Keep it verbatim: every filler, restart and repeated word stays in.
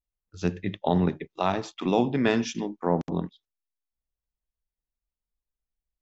that it only applies to low-dimensional problems.